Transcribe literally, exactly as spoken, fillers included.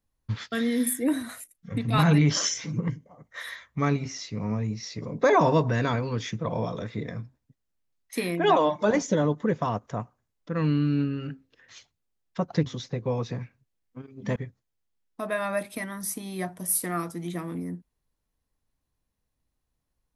Buonissimo. Mi pare. Malissimo, malissimo, malissimo. Però vabbè, no, uno ci prova alla fine. Sì, dai. Però palestra l'ho pure fatta, però non fatto su ste cose. Non mi interessa. Vabbè, ma perché non sei appassionato, diciamo.